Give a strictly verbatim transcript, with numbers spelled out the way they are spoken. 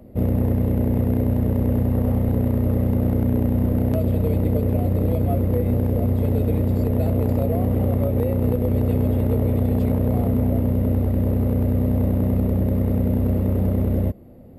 centoventiquattro Malpensa, centotredici settanta Saronno, va bene, dopo mettiamo centoquindici cinquanta.